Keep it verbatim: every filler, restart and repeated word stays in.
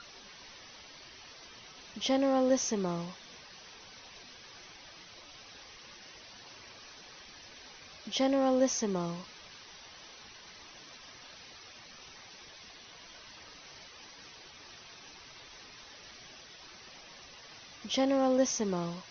Generalissimo, generalissimo, generalissimo.